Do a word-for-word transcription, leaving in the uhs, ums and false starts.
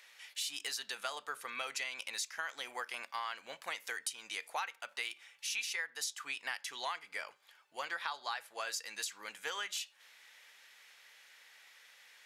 She is a developer from Mojang and is currently working on one point thirteen, the Aquatic update. She shared this tweet not too long ago. Wonder how life was in this ruined village?